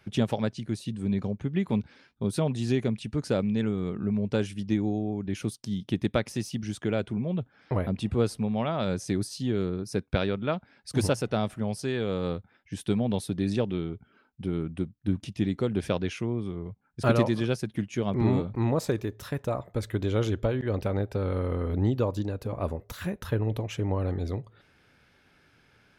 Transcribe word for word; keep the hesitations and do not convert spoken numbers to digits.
l'outil informatique aussi devenait grand public, on, on, on disait un petit peu que ça amenait le, le montage vidéo, des choses qui n'étaient pas accessibles jusque-là à tout le monde. Ouais. Un petit peu à ce moment-là, c'est aussi euh, cette période-là. Est-ce que mmh. ça, ça t'a influencé euh, justement dans ce désir de, de, de, de quitter l'école, de faire des choses euh... Est-ce que tu étais déjà cette culture un peu... M- moi, ça a été très tard, parce que déjà, j'ai pas eu Internet euh, ni d'ordinateur avant très très longtemps chez moi à la maison.